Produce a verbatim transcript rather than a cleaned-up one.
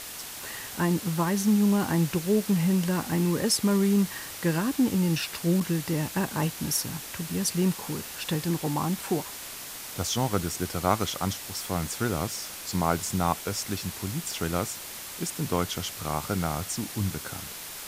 Ein Waisenjunge, ein Drogenhändler, ein U S-Marine geraten in den Strudel der Ereignisse. Tobias Lehmkuhl stellt den Roman vor. Das Genre des literarisch anspruchsvollen Thrillers, zumal des nahöstlichen Polit-Thrillers, ist in deutscher Sprache nahezu unbekannt.